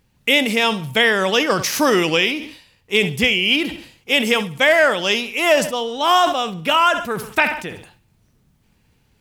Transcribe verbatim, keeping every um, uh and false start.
In him verily, or truly, indeed, in him verily is the love of God perfected.